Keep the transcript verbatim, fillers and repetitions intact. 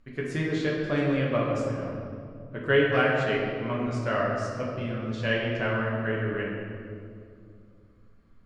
We could see the ship plainly above us now, a great black shape among the stars up beyond the shaggy towering crater rim.